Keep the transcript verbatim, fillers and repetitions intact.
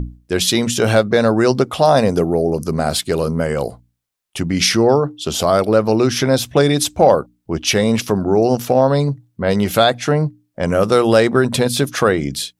there seems to have been a real decline in the role of the masculine male. To be sure, societal evolution has played its part, with change from rural farming, manufacturing, and other labor-intensive trades.